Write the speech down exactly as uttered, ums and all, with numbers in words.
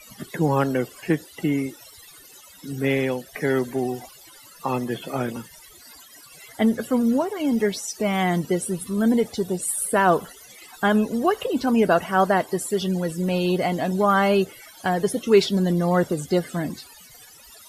two hundred fifty male caribou on this island. And from what I understand, this is limited to the south. Um, what can you tell me about how that decision was made and, and why uh, the situation in the north is different?